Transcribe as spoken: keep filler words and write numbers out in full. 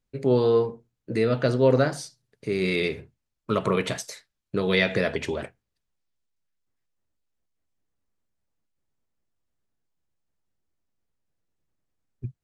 Tipo de vacas gordas, eh, lo aprovechaste. Luego ya queda pechugar.